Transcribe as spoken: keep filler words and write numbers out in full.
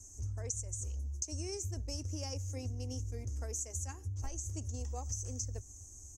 Processing. To use the B P A-free mini food processor, place the gearbox into the